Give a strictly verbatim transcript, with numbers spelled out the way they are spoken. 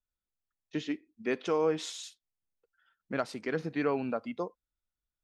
Sí, sí. De hecho, es. Mira, si quieres te tiro un datito.